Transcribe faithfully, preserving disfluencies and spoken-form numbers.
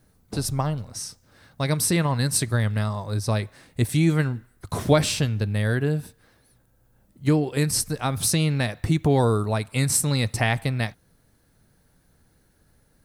Just mindless. Like I'm seeing on Instagram now is like if you even question the narrative, you'll inst. I'm seeing that people are like instantly attacking that